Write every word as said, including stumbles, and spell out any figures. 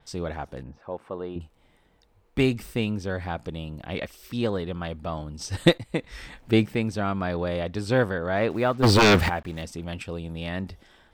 see what happens. Hopefully, big things are happening. I, I feel it in my bones. Big things are on my way. I deserve it, right? We all deserve happiness eventually in the end.